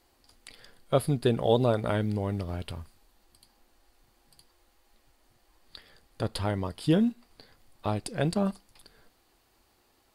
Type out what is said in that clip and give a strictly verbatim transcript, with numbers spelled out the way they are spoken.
Öffnet den Ordner in einem neuen Reiter. Datei markieren, Alt Enter,